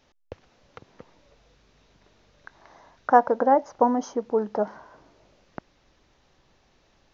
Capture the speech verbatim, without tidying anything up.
как играть с помощью пультов